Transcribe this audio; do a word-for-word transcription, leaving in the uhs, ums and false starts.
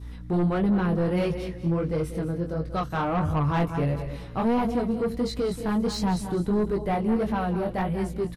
به عنوان مدارک مورد استناد دادگاه قرار خواهد گرفت. آقای عطیابی گفتش که اسفند شصت و دو به دلیل فعالیت در حزب